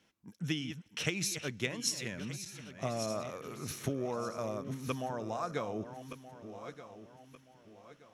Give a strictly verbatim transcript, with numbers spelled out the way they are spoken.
The case against him uh, for uh, the Mar-a-Lago